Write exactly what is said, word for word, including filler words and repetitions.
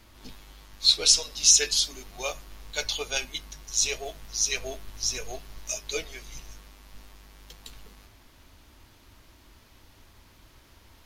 soixante-dix-sept sous le Bois, quatre-vingt-huit, zéro zéro zéro à Dogneville